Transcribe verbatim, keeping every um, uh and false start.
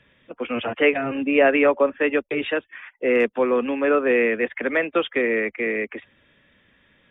pois nos achegan día a día ao Concello queixas eh, polo número de, de excrementos que, que, que